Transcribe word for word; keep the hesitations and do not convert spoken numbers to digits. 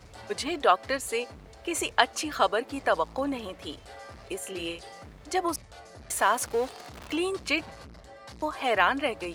मुझे डॉक्टर से किसी अच्छी खबर की तवक्को नहीं थी, इसलिए जब उस सास को क्लीन चिट वो हैरान रह गई